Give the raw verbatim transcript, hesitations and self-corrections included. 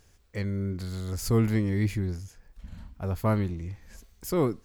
and solving your issues as a family. So